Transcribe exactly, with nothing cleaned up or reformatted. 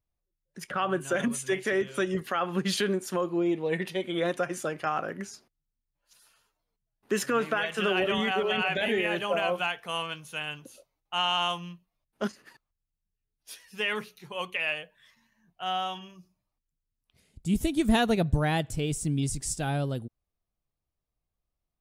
It's common no, sense dictates that you probably shouldn't smoke weed while you're taking antipsychotics. This goes maybe back I to the what are you doing that, Maybe I don't have that common sense. Um, there we go. Okay. Um, do you think you've had like a bad taste in music style? Like,